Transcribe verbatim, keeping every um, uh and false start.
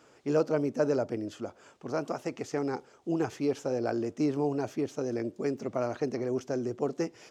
y la otra mitad de la península. Por tanto, hace que sea una, una fiesta del atletismo, una fiesta del encuentro para la gente que le gusta el deporte,